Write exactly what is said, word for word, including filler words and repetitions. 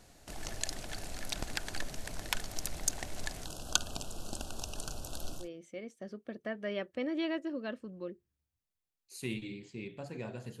Puede ser, está súper tarde y apenas llegas de jugar fútbol. Sí, sí, pasa que acá se